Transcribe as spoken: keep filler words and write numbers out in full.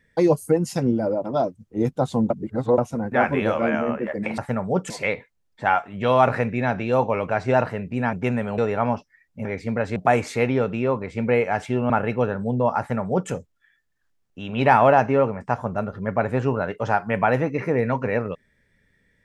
hay ofensa en la verdad. Y estas son críticas que pasan acá. Ya, porque tío, pero ya, tenemos... está haciendo mucho, sí. O sea, yo Argentina, tío, con lo que ha sido Argentina, entiéndeme, tío, digamos, en que siempre ha sido un país serio, tío, que siempre ha sido uno de los más ricos del mundo, hace no mucho. Y mira ahora, tío, lo que me estás contando, que me parece surrealista. O sea, me parece que es que de no creerlo.